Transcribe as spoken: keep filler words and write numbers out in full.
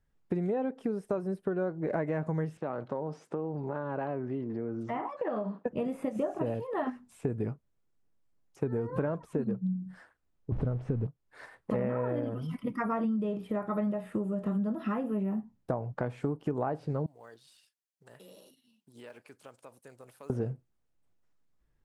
Primeiro que os Estados Unidos perdeu a a guerra comercial, então eu estou maravilhoso. Sério? Ele cedeu pra Sério. China? Cedeu. Cedeu. O Trump cedeu. Hum. O Trump cedeu. Tava na hora dele É... deixar aquele cavalinho dele, tirar o cavalinho da chuva. Tava me dando raiva já. Então, cachorro que late não morde, né? E era o que o Trump tava tentando fazer.